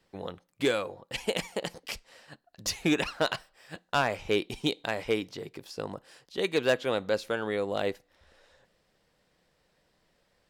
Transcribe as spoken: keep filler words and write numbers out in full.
one, go. Dude, I, I hate I hate Jacob so much. Jacob's actually my best friend in real life.